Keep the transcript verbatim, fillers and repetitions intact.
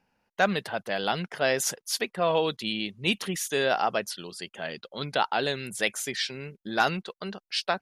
Damit hat der Landkreis Zwickau die niedrigste Arbeitslosigkeit unter allen sächsischen Land- und Stadtteilen.